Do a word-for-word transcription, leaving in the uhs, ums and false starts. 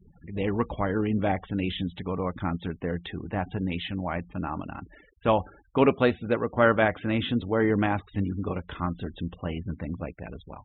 they're requiring vaccinations to go to a concert there too. That's a nationwide phenomenon. So go to places that require vaccinations, wear your masks, and you can go to concerts and plays and things like that as well.